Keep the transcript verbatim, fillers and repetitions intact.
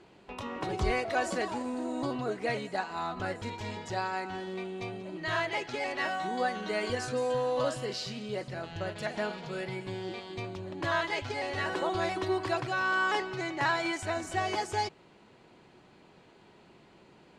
mu je kasa du mu gaida Ahmad Tijani na nake na wanda ya so sa shi ya tabbata dan birni na nake na komai kuka ga na yi sansa ya sai